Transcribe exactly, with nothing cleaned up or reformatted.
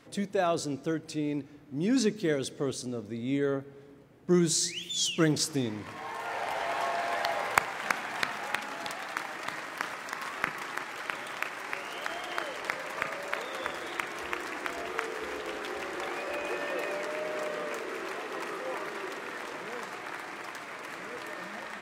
two thousand thirteen MusiCares Person of the Year, Bruce Springsteen.